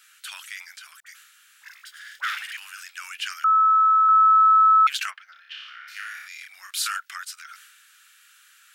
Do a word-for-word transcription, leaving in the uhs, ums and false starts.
talking and talking, and not many people really know each other, eavesdropping on each other, hearing the more absurd parts of their